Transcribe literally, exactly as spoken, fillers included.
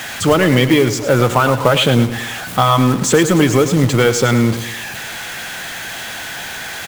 I was wondering, maybe as, as a final question, um, say somebody's listening to this and